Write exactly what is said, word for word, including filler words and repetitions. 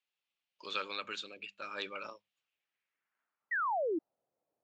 cosa con la persona que estás ahí varado.